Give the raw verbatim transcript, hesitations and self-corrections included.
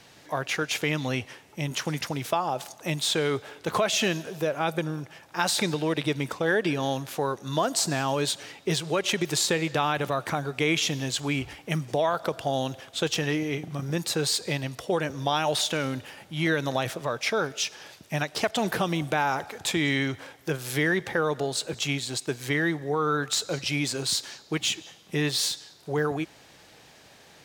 our church family in twenty twenty-five. And so the question that I've been asking the Lord to give me clarity on for months now is, is what should be the steady diet of our congregation as we embark upon such a momentous and important milestone year in the life of our church. And I kept on coming back to the very parables of Jesus, the very words of Jesus, which is where we